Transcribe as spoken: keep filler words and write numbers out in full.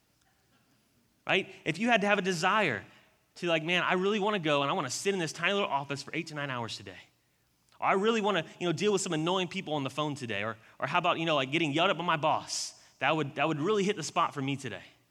right? If you had to have a desire to like, man, I really want to go and I want to sit in this tiny little office for eight to nine hours today. Or I really want to, you know, deal with some annoying people on the phone today. Or, or how about, you know, like getting yelled at by my boss? That would, that would really hit the spot for me today.